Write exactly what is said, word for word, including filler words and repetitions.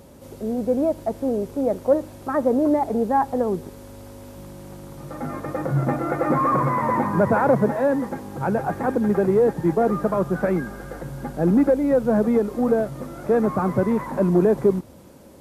الميداليات التونسيه الكل مع زميلنا رضا العودي. نتعرف الان على اصحاب الميداليات بباري سبعة وتسعين. الميداليه الذهبيه الاولى كانت عن طريق الملاكم